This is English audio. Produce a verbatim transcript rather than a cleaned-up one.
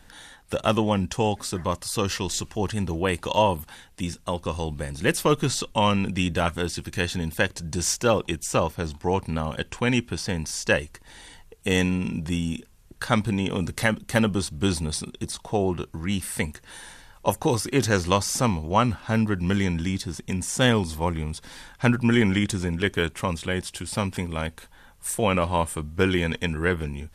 The other one talks about the social support in the wake of these alcohol bans. Let's focus on the diversification. In fact, Distell itself has brought now a twenty percent stake in the company or the cam- cannabis business. It's called Rethink. Of course, it has lost some one hundred million litres in sales volumes. one hundred million litres in liquor translates to something like four and a half a billion in revenue.